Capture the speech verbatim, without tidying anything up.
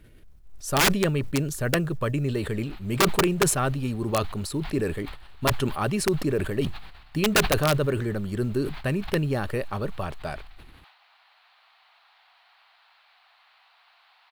சாதி அமைப்பின் சடங்கு படிநிலைகளில் மிகக் குறைந்த சாதியை உருவாக்கும் சூத்திரர்கள் மற்றும் அதிசூத்திரர்களை தீண்டத்தகாதவர்களிடம் இருந்து தனித்தனியாக அவர் பார்த்தார்.